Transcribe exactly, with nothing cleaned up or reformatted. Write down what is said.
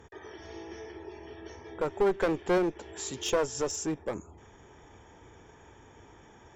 Какой контент сейчас засыпан?